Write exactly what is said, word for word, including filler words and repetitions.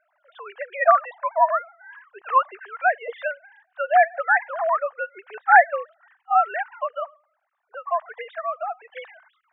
So we can get on this performance. Because if you radiation, so that's the maximum of the C P U cycle are left for the, the computation of the applications.